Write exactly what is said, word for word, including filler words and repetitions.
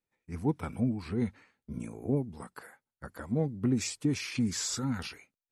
И вот оно уже не облако, а комок блестящей сажи,